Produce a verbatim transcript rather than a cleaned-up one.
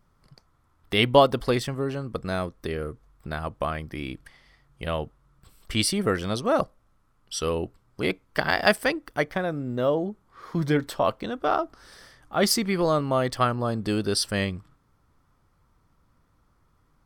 they bought the PlayStation version, but now they're now buying the, you know, P C version as well. So we, I think I kind of know who they're talking about. I see people on my timeline do this thing